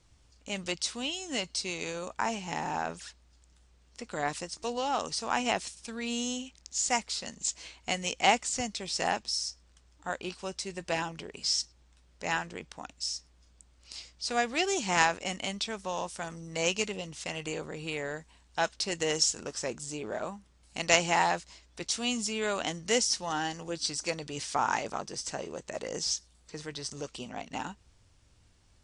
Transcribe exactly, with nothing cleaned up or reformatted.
In between the two, I have the graph that's below. So I have three sections, and the x-intercepts are equal to the boundaries, boundary points. So I really have an interval from negative infinity over here up to this, it looks like zero. And I have between zero and this one, which is going to be five. I'll just tell you what that is because we're just looking right now.